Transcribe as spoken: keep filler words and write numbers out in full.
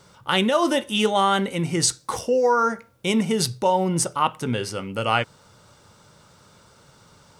I know that Elon, in his core, in his bones optimism that I